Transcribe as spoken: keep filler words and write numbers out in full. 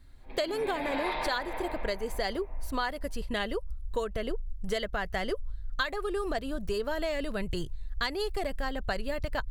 తెలంగాణలో చారిత్రక ప్రదేశాలు, స్మారక చిహ్నాలు, కోటలు, జలపాతాలు, అడవులు మరియు దేవాలయాలు వంటి అనేక రకాల పర్యాటక